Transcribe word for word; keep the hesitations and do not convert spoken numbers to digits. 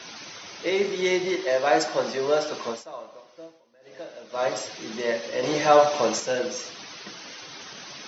A V A did advise consumers to consult a doctor for medical advice if they have any health concerns.